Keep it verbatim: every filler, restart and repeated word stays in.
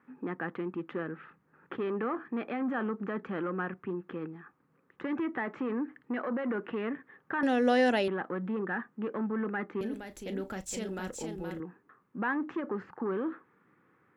nyaka twenty twelve. Kendo ne en jalup jatelo mar piny Kenya. twenty thirteen ne obedo ker kanoloyo Raila Odinga gi ombulu matin e duk achiel mar ombulu. Bang' tieko skul,